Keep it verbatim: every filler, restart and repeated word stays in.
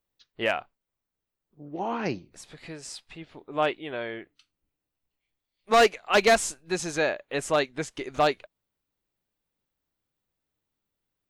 Yeah. Why? It's because people, like, you know, like, I guess this is it. It's like, this, like,